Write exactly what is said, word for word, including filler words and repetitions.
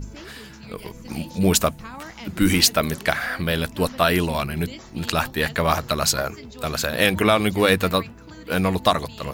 muista pyhistä, mitkä meille tuottaa iloa, niin nyt, nyt lähti ehkä vähän tällaiseen. tällaiseen. En kyllä niin kuin, ei tätä, en ollut tarkoittanut,